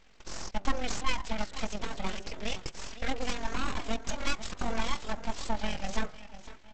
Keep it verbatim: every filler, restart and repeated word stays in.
Comme le souhaite le président de la République, le gouvernement veut tout mettre en œuvre pour sauver les emplois.